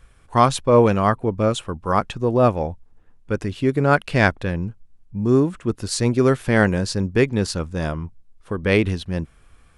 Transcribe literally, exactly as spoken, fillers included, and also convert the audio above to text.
Crossbow and arquebus were brought to the level, but the Huguenot captain, moved with the singular fairness and bigness of them, forbade his men.